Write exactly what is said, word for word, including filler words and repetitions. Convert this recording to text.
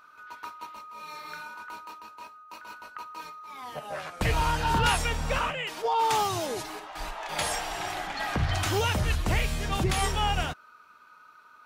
Clemens got it! Whoa! Clemens takes it over Armada!